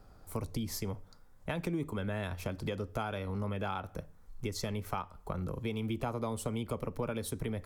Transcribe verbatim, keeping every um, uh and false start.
fortissimo. E anche lui, come me, ha scelto di adottare un nome d'arte dieci anni fa, quando viene invitato da un suo amico a proporre le sue prime